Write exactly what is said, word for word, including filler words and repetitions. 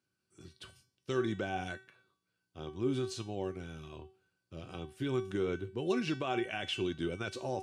thirty back. I'm losing some more now. Uh, I'm feeling good. But what does your body actually do? And that's all